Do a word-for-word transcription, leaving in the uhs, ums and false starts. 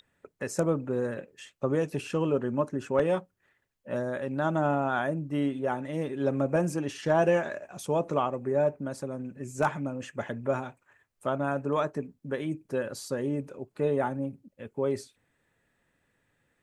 السبب آه، طبيعة الشغل الريموتلي شوية. آه، ان انا عندي يعني ايه لما بنزل الشارع اصوات العربيات مثلا الزحمة مش بحبها. فانا دلوقتي بقيت الصعيد اوكي يعني كويس.